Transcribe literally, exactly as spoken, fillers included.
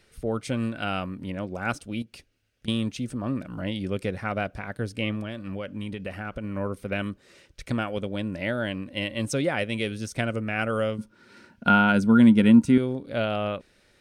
fortune, um, you know, last week being chief among them, right? You look at how that Packers game went and what needed to happen in order for them to come out with a win there. And, and, and so, yeah, I think it was just kind of a matter of, uh, as we're going to get into, uh,